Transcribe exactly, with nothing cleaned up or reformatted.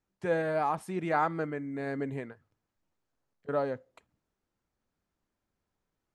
آه، عصير يا عم من من هنا. ايه رأيك؟